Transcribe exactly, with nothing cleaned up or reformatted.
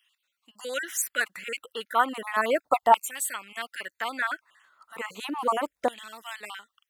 Golf स्पर्धेत एका निर्णायक पटाचा सामना करताना रहीमवर तणाव आला.